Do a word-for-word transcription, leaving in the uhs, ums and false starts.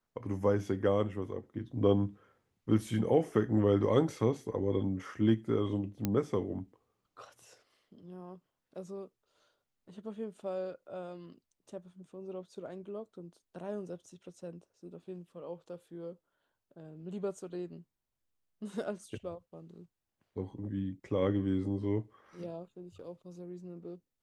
aber du weißt ja gar nicht, was abgeht. Und dann willst du ihn aufwecken, weil du Angst hast, aber dann schlägt er so mit dem Messer rum. Gott. Ja, also ich habe auf jeden Fall, ähm, ich habe auf jeden Fall unsere Option eingeloggt und dreiundsiebzig Prozent sind auf jeden Fall auch dafür, ähm, lieber zu reden, als zu Ja. schlafwandeln. Auch irgendwie klar gewesen so. Ja, finde ich auch, war sehr reasonable.